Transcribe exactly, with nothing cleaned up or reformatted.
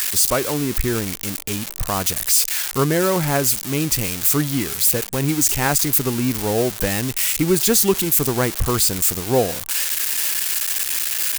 despite only appearing in eight projects. Romero has maintained for years that when he was casting for the lead role, Ben, he was just looking for the right person for the role.